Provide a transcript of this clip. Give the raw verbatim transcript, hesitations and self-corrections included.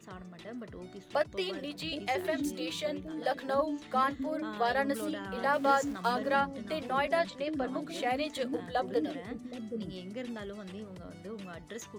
बत्ती निजी F M station Lucknow, Kanpur, Varanasi, Allahabad, Agra ते नोएडा जनेह् प्रमुख शहरें च उपलब्ध न।